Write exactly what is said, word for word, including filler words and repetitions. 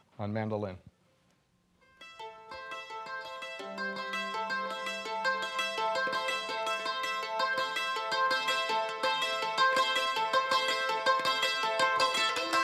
on mandolin.